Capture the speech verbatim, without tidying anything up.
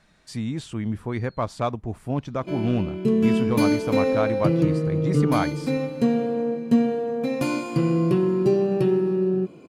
isso e me foi repassado por fonte da coluna, disse o jornalista Macário Batista, e disse mais: